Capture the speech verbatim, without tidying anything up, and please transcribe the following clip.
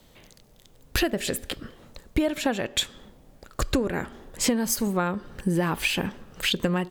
Przede wszystkim, pierwsza rzecz, która się nasuwa zawsze przy temacie